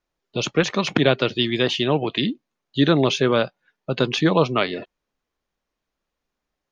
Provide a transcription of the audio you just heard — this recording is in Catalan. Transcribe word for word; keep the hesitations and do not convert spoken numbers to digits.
Després que els pirates divideixin el botí, giren la seva atenció a les noies.